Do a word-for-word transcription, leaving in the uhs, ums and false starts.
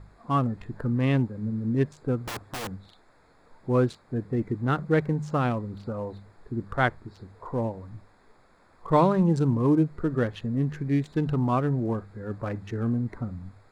honor to command them in the midst of their foes, was that they could not reconcile themselves to the practice of crawling. Crawling is a mode of progression introduced into modern warfare by German cunning.